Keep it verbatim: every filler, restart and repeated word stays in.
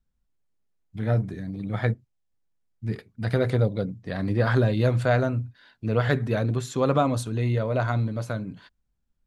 بجد يعني الواحد، ده ده كده كده بجد يعني، دي احلى ايام فعلا. ان الواحد يعني بص، ولا بقى مسؤوليه ولا هم مثلا.